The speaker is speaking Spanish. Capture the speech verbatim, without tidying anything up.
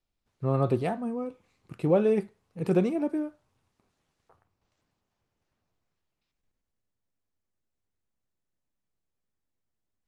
No, no te llama igual. Porque igual es entretenida la pega.